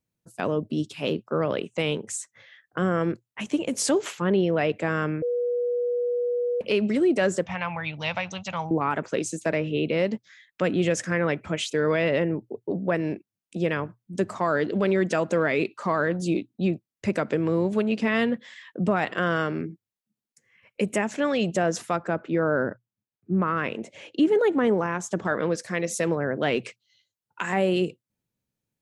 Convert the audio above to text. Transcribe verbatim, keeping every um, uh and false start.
fellow B K girly. Thanks. Um, I think it's so funny. Like, um, it really does depend on where you live. I lived in a lot of places that I hated, but you just kind of like push through it. And when, you know, the card, when you're dealt the right cards, you, you pick up and move when you can. But, um, it definitely does fuck up your mind. Even like my last apartment was kind of similar. Like I,